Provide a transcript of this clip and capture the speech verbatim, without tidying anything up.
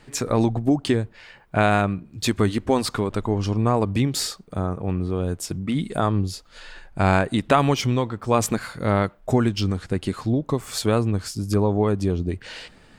лукбуки э, типа японского такого журнала бимс, э, он называется би-амс, э, и там очень много классных э, колледжных таких луков, связанных с деловой одеждой.